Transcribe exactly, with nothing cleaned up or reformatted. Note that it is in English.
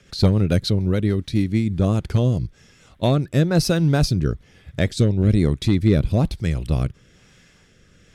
X-Zone at X Zone Radio T V dot com. On M S N Messenger, X Zone Radio T V at hotmail dot com.